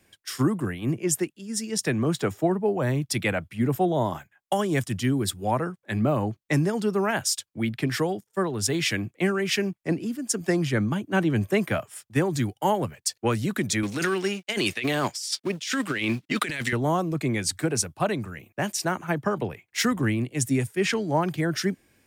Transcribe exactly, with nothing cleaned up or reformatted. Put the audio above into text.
TruGreen is the easiest and most affordable way to get a beautiful lawn. All you have to do is water and mow, and they'll do the rest. Weed control, fertilization, aeration, and even some things you might not even think of. They'll do all of it, while you can do literally anything else. With TruGreen, you can have your lawn looking as good as a putting green. That's not hyperbole. TruGreen is the official lawn care treatment.